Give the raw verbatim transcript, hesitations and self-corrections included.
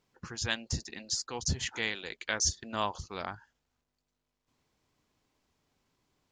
presented in Scottish Gaelic as Fionnlagh.